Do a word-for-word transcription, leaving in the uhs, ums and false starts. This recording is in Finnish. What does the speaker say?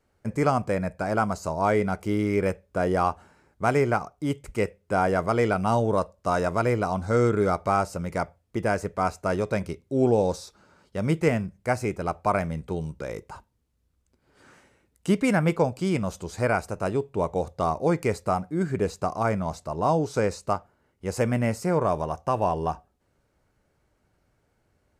tilanteen, että elämässä on aina kiirettä ja välillä itkettää ja välillä naurattaa ja välillä on höyryä päässä, mikä pitäisi päästää jotenkin ulos ja miten käsitellä paremmin tunteita. Kipinä Mikon kiinnostus heräsi tätä juttua kohtaa oikeastaan yhdestä ainoasta lauseesta ja se menee seuraavalla tavalla.